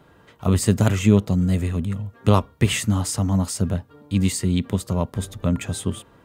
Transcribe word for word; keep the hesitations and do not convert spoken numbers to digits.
aby se dar života nevyhodil. Byla pyšná sama na sebe, i když se její postava postupem času